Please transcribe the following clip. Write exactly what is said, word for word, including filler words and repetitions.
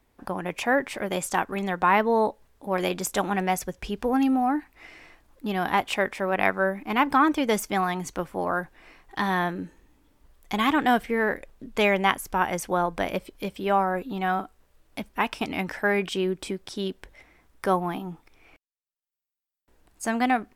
going to church, or they stop reading their Bible, or they just don't want to mess with people anymore, you know, at church or whatever. And I've gone through those feelings before. Um, and I don't know if you're there in that spot as well, but if, if you are, you know, if I can encourage you to keep going. So I'm going to